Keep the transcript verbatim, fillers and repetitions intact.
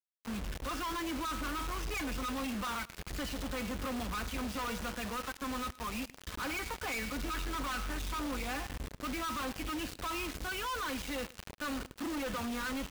To, że ona nie była znana, to już wiemy, że na moich barach chce się tutaj wypromować i ją wziąłeś dlatego, tak samo na twoich, ale jest okej, okay, zgodziła się na walkę, szanuję, podjęła walki, to niech stoi, stoi ona i się tam truje do mnie, a nie